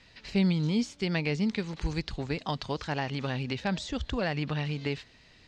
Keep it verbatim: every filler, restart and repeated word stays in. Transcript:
féministes et magazines que vous pouvez trouver entre autres à la Librairie des Femmes, surtout à la Librairie des